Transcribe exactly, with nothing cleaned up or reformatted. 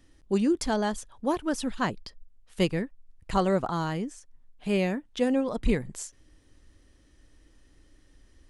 Will you tell us what was her height, figure, color of eyes, hair, general appearance?